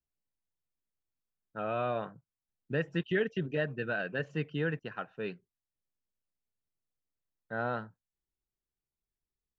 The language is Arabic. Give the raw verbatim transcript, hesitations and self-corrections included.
اه، ده السكيورتي بجد بقى، ده السكيورتي حرفيا. اه.